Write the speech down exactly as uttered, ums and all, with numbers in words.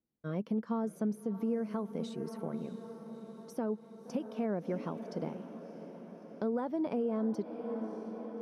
I can cause some severe health issues for you. So, take care of your health today. eleven a m to